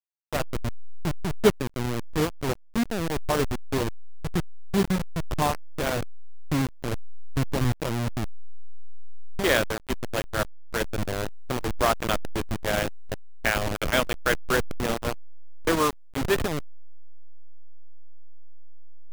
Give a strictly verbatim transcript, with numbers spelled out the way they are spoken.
Yeah, there's people like Robert Griffin there. Some of the Rock and Opposition guys in town. I don't think Fred Griffin, you know, there were musicians